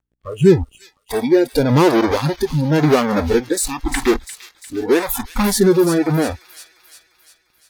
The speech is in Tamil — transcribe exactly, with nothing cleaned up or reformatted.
ஐயோ, தெரியாதனமா ஒரு வாரத்துக்கு முன்னாடி வாங்கின பிரெட்டை சாப்பிட்டுட்டு ஒருவேளை ஃபுட் பாய்சன் எதுவும் ஆயிடுமோ?